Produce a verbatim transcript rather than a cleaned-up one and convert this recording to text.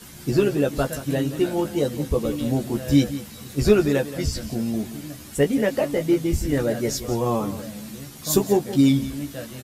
Ils ont la particularité monter à groupe à mon côté. Ils ont la piste Congo. C'est-à-dire, dans la D D C, dans la diaspora, ce qu'on